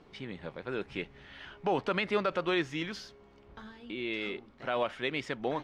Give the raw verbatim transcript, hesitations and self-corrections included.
Filme, vai fazer o quê? Bom, também tem um Datador Exílios. Ai, e para Warframe, isso é bom.